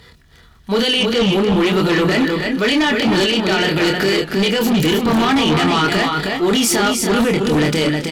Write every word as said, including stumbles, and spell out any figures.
முதலீட்டு முன்மொழிவுகளுடன் வெளிநாட்டு முதலீட்டாளர்களுக்கு மிகவும் விருப்பமான இடமாக ஒடிசா உருவெடுத்துள்ளது.